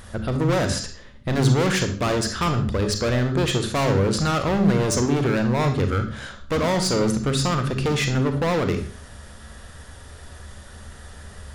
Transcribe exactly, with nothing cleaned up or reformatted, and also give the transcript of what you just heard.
of the West, and is worshipped by his commonplace but ambitious followers not only as a leader and lawgiver, but also as the personification of equality.